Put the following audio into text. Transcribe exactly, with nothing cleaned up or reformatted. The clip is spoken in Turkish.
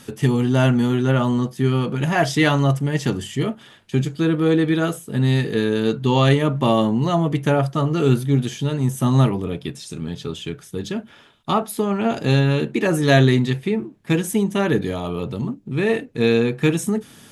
Teoriler, meoriler anlatıyor. Böyle her şeyi anlatmaya çalışıyor. Çocukları böyle biraz hani e, doğaya bağımlı ama bir taraftan da özgür düşünen insanlar olarak yetiştirmeye çalışıyor kısaca. Abi sonra e, biraz ilerleyince film karısı intihar ediyor abi adamın ve e, karısını